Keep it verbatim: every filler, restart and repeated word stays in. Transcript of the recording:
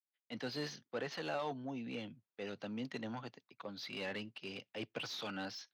Entonces, por ese lado, muy bien, pero también tenemos que te considerar en que hay personas